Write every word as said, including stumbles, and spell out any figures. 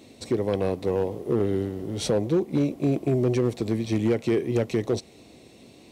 skierowana do y, sądu i, i, i będziemy wtedy wiedzieli, jakie, jakie konsekwencje